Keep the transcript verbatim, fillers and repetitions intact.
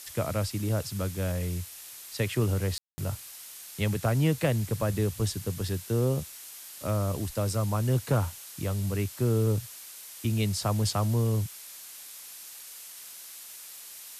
Kak Arasi lihat sebagai sexual harassment lah. Yang bertanyakan kepada peserta-peserta, uh, ustazah manakah yang mereka ingin sama-sama